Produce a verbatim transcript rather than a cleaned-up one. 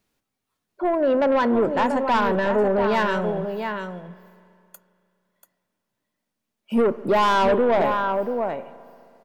พรุ่งนี้มันวันหยุดราชการนะรู้หรือยังรู้หรือยังหยุดยาวด้วยยาวด้วย